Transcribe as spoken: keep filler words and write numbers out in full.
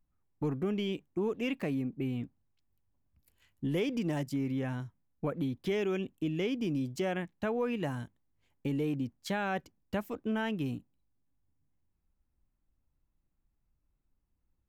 ɓurdundi ɗuuɗirka yimɓe. Leydi Najeriya waɗi keerol e leydi Nijar ta woyla e leydi Chad ta fuɗnaange.